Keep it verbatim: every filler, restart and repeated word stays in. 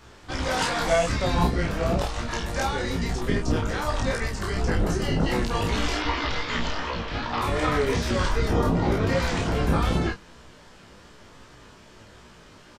guys come over as well? Hey.